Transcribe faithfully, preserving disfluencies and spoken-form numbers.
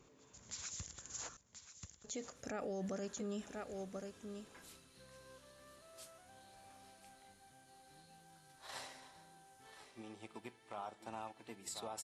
Про оборотней, про оборотней. मिन्हेको के प्रार्थनाओं के विश्वास